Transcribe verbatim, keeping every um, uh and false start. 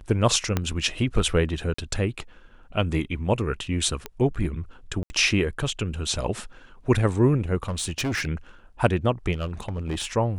the nostrums which he persuaded her to take, and the immoderate use of opium to which she accustomed herself, would have ruined her constitution had it not been uncommonly strong.